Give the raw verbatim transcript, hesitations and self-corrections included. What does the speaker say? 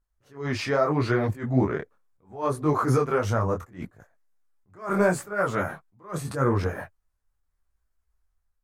...хивающие оружием фигуры. Воздух задрожал от крика. «Горная стража! Бросить оружие!»